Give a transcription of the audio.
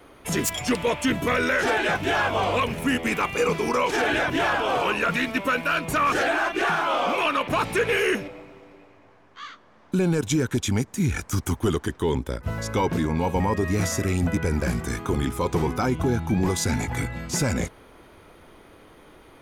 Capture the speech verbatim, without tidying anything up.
Sì, giubbotti in pelle! Ce li abbiamo! Anfibi da pelo duro! Ce li abbiamo! Voglia di indipendenza! Ce li abbiamo! Monopattini! L'energia che ci metti è tutto quello che conta. Scopri un nuovo modo di essere indipendente con il fotovoltaico e accumulo Senec. Senec.